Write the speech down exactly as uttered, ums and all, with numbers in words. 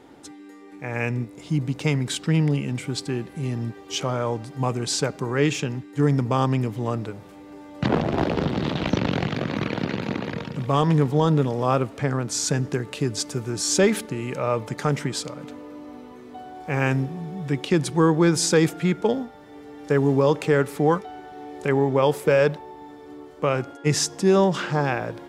And he became extremely interested in child-mother separation during the bombing of London. The bombing of London, a lot of parents sent their kids to the safety of the countryside. And the kids were with safe people. They were well cared for. They were well fed. But they still had